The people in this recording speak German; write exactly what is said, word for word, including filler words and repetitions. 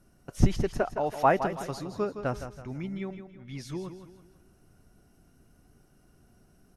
verzichtete auf weitere Versuche, das Dominium Visun